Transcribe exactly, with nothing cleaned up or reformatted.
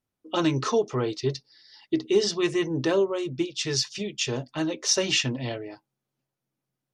Unincorporated, it is within Delray Beach's future annexation area.